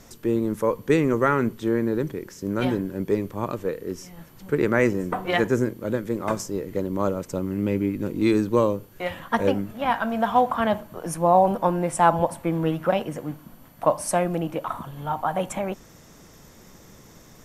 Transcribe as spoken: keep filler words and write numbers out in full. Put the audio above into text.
Being involved, being around during the Olympics in London yeah. and being part of it is yeah. it's pretty amazing. Yeah. That doesn't, I don't think I'll see it again in my lifetime, and maybe not you as well. Yeah, I um, think yeah. I mean, the whole kind of as well on, on this album. What's been really great is that we've got so many. Oh, I love. Are they Terry?